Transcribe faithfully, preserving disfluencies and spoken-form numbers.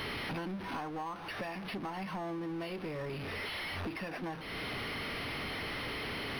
Then I walked back to my home in Mayberry because my